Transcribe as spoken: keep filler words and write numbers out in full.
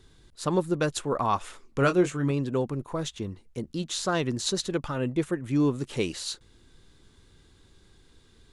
Some of the bets were off, but others remained an open question, and each side insisted upon a different view of the case.